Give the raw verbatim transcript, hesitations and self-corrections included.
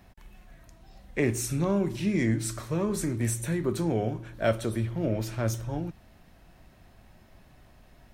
It's no use closing the stable door after the horse has pulled.